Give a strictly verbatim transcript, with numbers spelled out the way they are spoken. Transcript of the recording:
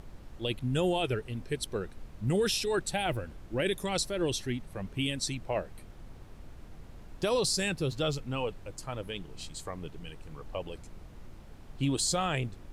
like no other in Pittsburgh. North Shore Tavern, right across Federal Street from P N C Park. De Los Santos doesn't know a, a ton of English. He's from the Dominican Republic. He was signed